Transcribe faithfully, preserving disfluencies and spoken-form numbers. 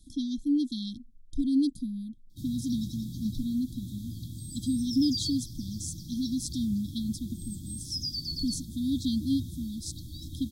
K-F-M-E-V, put in the code, pause it again, and put in the cover. If you have no choose press, a heavy stone will answer the purpose. Press it very gently at first, keep